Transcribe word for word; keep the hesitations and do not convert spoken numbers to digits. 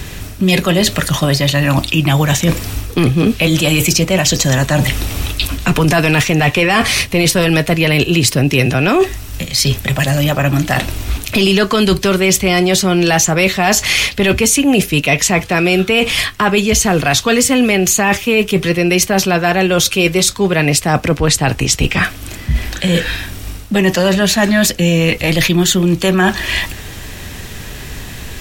Miércoles, porque el jueves ya es la inauguración. Uh-huh. El día diecisiete a las ocho de la tarde. Apuntado en agenda queda. Tenéis todo el material listo, entiendo, ¿no? Eh, sí, preparado ya para montar. El hilo conductor de este año son las abejas, pero ¿qué significa exactamente Abelles al Ras? ¿Cuál es el mensaje que pretendéis trasladar a los que descubran esta propuesta artística? Eh, bueno, todos los años eh, elegimos un tema